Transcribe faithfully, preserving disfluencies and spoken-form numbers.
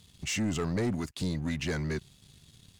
Shoes are made with Keen Regen Mid.